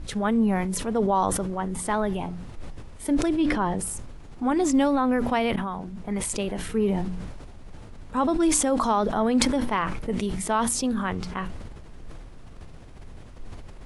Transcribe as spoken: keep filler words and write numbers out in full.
one yearns for the walls of one's cell again, simply because one is no longer quite at home in a state of freedom. Probably so called owing to the fact that the exhausting hunt after